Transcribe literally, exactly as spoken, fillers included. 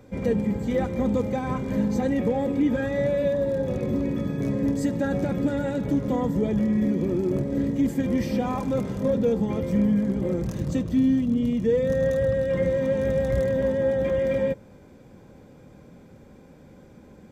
Tête du tiers quant au quart, ça n'est bon qu'hiver. C'est un tapin tout en voilure qui fait du charme aux devantures. C'est une idée.